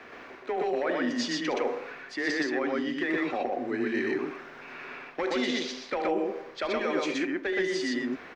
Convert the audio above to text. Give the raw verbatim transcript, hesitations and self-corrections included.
都可以知足，這是我已經學會了。我知道怎樣處卑賤。